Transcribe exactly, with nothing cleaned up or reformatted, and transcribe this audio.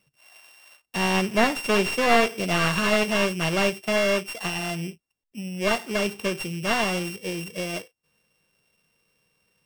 Um, long story short, you know, I hired her as my life coach, and what life coaching does is it